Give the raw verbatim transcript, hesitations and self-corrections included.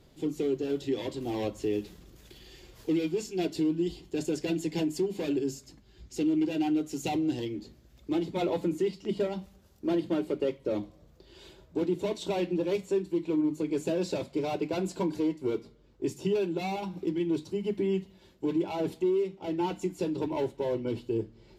von Solidarity Ortenau erzählt. Und wir wissen natürlich, dass das Ganze kein Zufall ist, sondern miteinander zusammenhängt. Manchmal offensichtlicher, manchmal verdeckter. Wo die fortschreitende Rechtsentwicklung in unserer Gesellschaft gerade ganz konkret wird, ist hier in Lahr im Industriegebiet, wo die AfD ein Nazi-Zentrum aufbauen möchte.